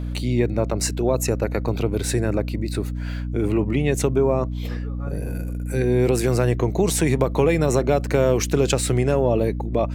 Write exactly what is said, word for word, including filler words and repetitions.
jedna tam sytuacja taka kontrowersyjna dla kibiców w Lublinie, co była rozwiązanie konkursu i chyba kolejna zagadka, już tyle czasu minęło, ale Kuba